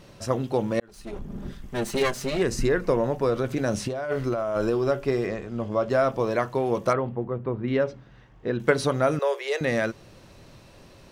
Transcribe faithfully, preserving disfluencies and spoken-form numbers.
a un comercio. Me decía, sí, es cierto, vamos a poder refinanciar la deuda que nos vaya a poder acogotar un poco estos días. El personal no viene al